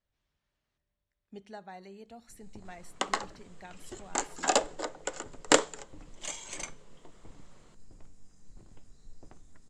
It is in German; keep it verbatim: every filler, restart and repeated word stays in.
Mittlerweile jedoch sind die meisten Gerichte in ganz Kroatien.